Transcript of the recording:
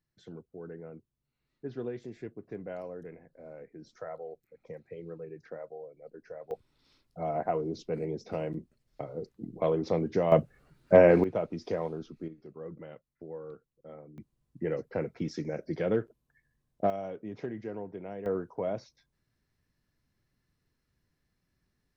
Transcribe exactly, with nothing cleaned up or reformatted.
some reporting on his relationship with Tim Ballard and uh, his travel, campaign-related travel and other travel, uh, how he was spending his time uh, while he was on the job. And we thought these calendars would be a good roadmap for, um, you know, kind of piecing that together. Uh, the Attorney General denied our request.